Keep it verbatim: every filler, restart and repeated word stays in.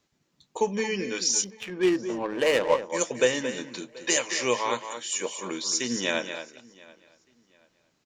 Commune située dans l'aire urbaine de Bergerac sur le Seignal.